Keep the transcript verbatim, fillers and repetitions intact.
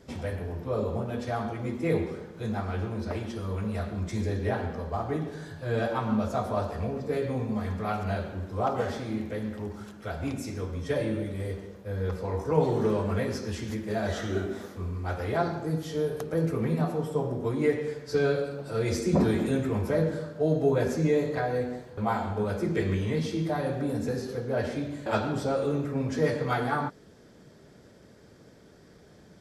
pentru cultură română, ce am primit eu când am ajuns aici în România acum cincizeci de ani, probabil. Am învățat foarte multe, nu numai în plan cultural, dar și pentru tradițiile, obiceiurile, folclorul românesc și literar și material. Deci, pentru mine a fost o bucurie să restitui, într-un fel, o bogăție care m-a îmbogățit pe mine și care, bineînțeles, trebuia și adusă într-un cerc mai amplu.